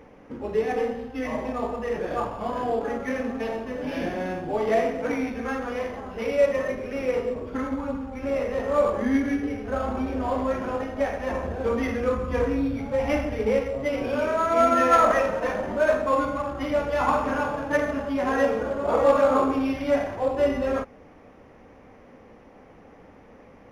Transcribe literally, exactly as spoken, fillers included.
Og det er den styrken også dere skal ha noe grunnfestet i. Og jeg fryder meg når jeg ser denne gleden, troens glede, ut ifra min ånd og ifra ditt hjerte, så begynner du å gripe hemmelighetene i din helse. Så du kan si at jeg har kraft til å si Herre, og både familie og venner